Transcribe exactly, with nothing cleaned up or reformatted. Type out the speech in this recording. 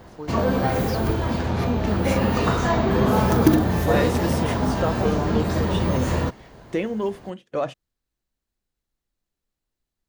Foi. É, esqueci que você tava falando do novo continente. Tem um novo continente. Eu acho